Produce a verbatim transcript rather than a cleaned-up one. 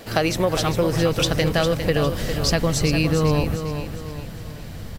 yihadismo, pues han producido otros atentados, pero se ha conseguido